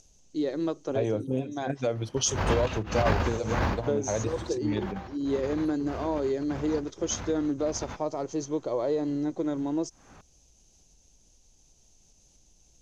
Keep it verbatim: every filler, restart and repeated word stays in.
يا اما ايوه، الطريقتين، في يا في اما ناس بتخش بطولات وبتاع وكده، بياخد من الحاجات دي بالظبط، فلوس كتير ي- جدا. يا اما ان اه يا اما هي بتخش تعمل بقى صفحات على الفيسبوك او ايا يكن المنصه